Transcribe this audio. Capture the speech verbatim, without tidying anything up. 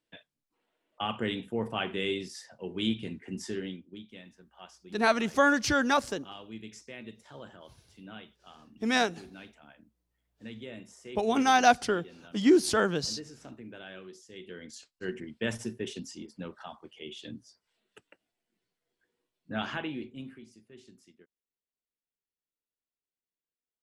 operating four or five days a week and considering weekends and possibly didn't have any furniture, nothing. Uh, we've expanded telehealth tonight. Um, Amen. Nighttime, and again, but one night after and, uh, a youth service. This is something that I always say during surgery: best efficiency is no complications. Now, how do you increase efficiency during